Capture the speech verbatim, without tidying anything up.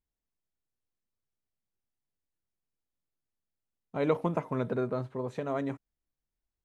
Ahí lo juntas con la teletransportación a baños.